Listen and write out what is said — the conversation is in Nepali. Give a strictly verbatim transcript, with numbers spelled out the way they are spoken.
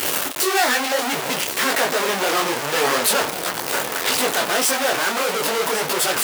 किन हामीलाई थाका चौरन लगाउनु हुँदै हुन्छ? के तपाईसँग राम्रो देखिने कुनै पोसाक